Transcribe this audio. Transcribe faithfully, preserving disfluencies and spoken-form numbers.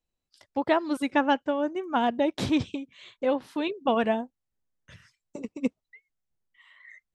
Porque a música estava tão animada que eu fui embora.